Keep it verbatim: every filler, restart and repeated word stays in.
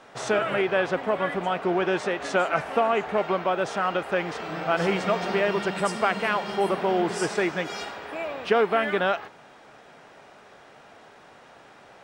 Certainly there's a problem for Michael Withers. It's a, a thigh problem by the sound of things, and he's not to be able to come back out for the balls this evening. Joe Wangener